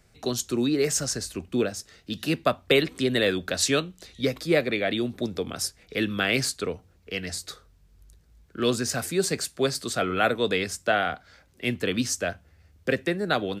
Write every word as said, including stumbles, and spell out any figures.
construir esas estructuras y qué papel tiene la educación. Y aquí agregaría un punto más, el maestro en esto. Los desafíos expuestos a lo largo de esta entrevista pretenden abordar